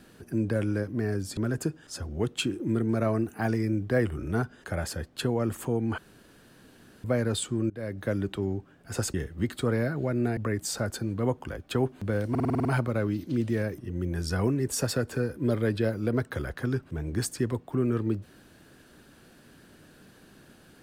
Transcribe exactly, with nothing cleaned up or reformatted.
እንዳለ መያዝ ማለት ሰዎች ምርመራውን አለ እንዳይሉና ከራሳቸው አልፈው ቫይረሱ እንዳያጋልጡ አሳስበ ቪክቶሪያ ዋና ብሬት ሳትን በበኩላቸው በማህበራዊ ሚዲያ የሚነዛውን የተሳሳተ መረጃ ለመከላከል መንግስት የበኩሉን እርምጃ